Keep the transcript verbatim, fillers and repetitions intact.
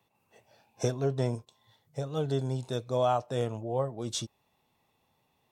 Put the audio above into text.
Hitler didn't Hitler didn't need to go out there and war, which he